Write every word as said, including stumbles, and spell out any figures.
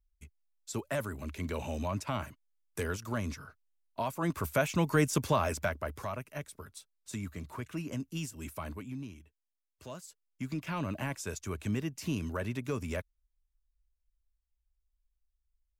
so everyone can go home on time. There's Grainger, offering professional-grade supplies backed by product experts so you can quickly and easily find what you need. Plus, you can count on access to a committed team ready to go the extra